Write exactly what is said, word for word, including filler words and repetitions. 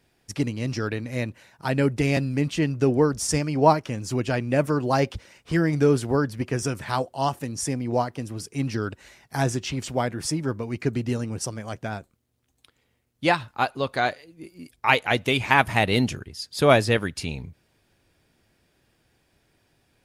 he's getting injured. And, and I know Dan mentioned the word Sammy Watkins, which I never like hearing those words because of how often Sammy Watkins was injured as a Chiefs wide receiver, but we could be dealing with something like that. Yeah, I, look, I, I, I, they have had injuries. So has every team.